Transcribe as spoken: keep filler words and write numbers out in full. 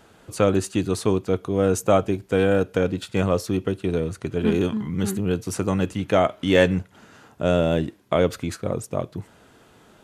Socialisti to jsou takové státy, které tradičně hlasují protiizraelsky, takže mm-hmm. myslím, že to se to netýká jen uh, arabských států.